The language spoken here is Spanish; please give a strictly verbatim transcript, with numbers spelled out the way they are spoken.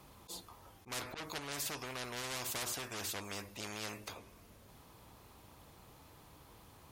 marcó el comienzo de una nueva fase de sometimiento.